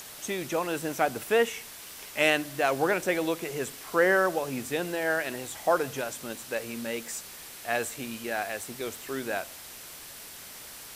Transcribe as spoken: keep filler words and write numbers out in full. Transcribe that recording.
two, Jonah is inside the fish, and uh, we're going to take a look at his prayer while he's in there and his heart adjustments that he makes as he uh, as he goes through that.